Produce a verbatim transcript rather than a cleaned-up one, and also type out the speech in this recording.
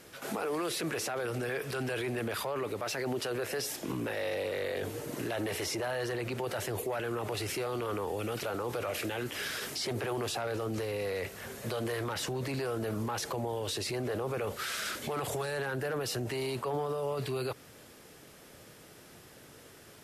Bueno, uno siempre sabe dónde, dónde rinde mejor, lo que pasa que muchas veces eh, las necesidades del equipo te hacen jugar en una posición o, no, o en otra, ¿no? Pero al final siempre uno sabe dónde, dónde es más útil y dónde más cómodo se siente, ¿no? Pero bueno, jugué de delantero, me sentí cómodo, tuve que